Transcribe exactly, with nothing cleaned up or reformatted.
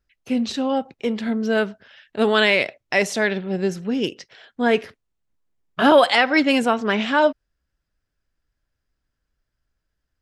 can show up in terms of the one I, I started with is weight. Like, oh, everything is awesome. I have